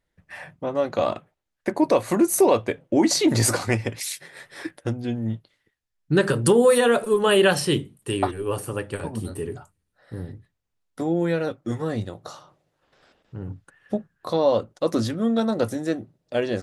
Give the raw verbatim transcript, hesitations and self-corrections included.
まあなんか、ってことはフルーツソーダって美味しいんですかね？単純に。なんかどうやらうまいらしいっていあ、う噂だけはそう聞いてる。なんだ。うん。どうやらうまいのか。うん。そっか。あと自分がなんか全然、あれじゃないです